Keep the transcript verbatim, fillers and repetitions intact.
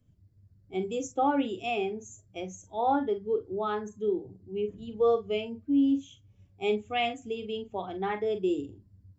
And this story ends as all the good ones do, with evil vanquished and friends living for another day.